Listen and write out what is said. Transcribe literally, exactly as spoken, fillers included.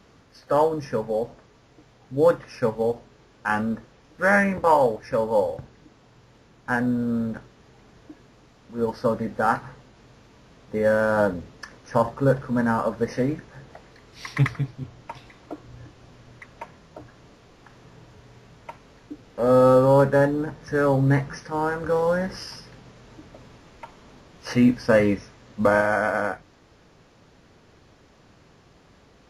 stone shovel, wood shovel, and rainbow shovel. And we also did that. The uh, chocolate coming out of the sheep. uh, right then, till next time, guys. Sheep says, bah.